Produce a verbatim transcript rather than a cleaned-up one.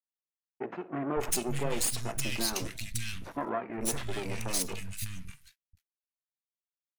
It took me most of the day to track you down. It's not like you listed in the phone book.